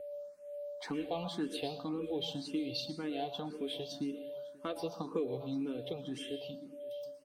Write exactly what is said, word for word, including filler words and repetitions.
城邦是前哥伦布时期与西班牙征服时期阿兹特克文明的政治实体。